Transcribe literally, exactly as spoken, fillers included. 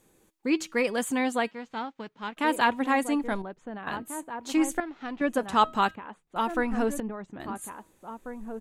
Reach great listeners like yourself with podcast advertising like from Libsyn Ads. Choose from hundreds of top podcasts offering host endorsements. Podcasts offering host